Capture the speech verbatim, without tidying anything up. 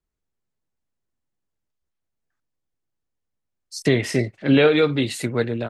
Sì, sì, li ho, li ho visti quelli là.